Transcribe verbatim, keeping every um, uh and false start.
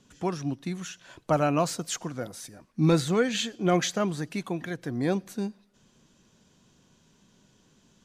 expor os motivos para a nossa discordância. Mas hoje não estamos aqui concretamente